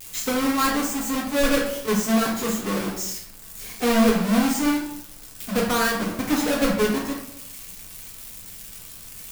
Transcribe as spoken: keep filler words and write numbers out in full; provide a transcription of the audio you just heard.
Saying why this is important is not just words. And we're using the Bible because you have a biblical